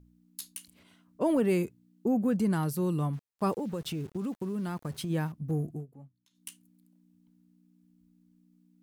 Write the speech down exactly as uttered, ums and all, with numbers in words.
O nwere ugwu dị n'azụ ụlọ m. Kwa ụbọchị urukwuru na-akwachi ya bụ ugwu.